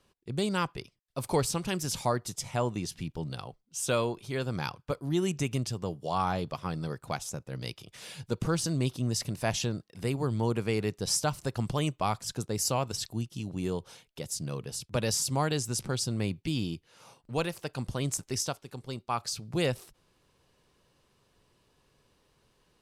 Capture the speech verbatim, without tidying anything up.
It may not be. Of course, sometimes it's hard to tell these people no, so hear them out, but really dig into the why behind the request that they're making. The person making this confession, they were motivated to stuff the complaint box because they saw the squeaky wheel gets noticed. But as smart as this person may be, what if the complaints that they stuffed the complaint box with